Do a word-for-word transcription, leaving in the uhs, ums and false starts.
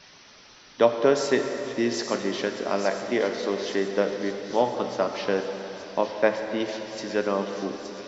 Doctors said these conditions are likely associated with more consumption of festive seasonal food.